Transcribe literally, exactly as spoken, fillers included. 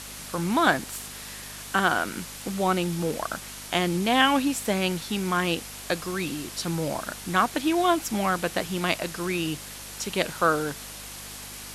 for months, um, wanting more. And now he's saying he might agree to more. Not that he wants more, but that he might agree to get her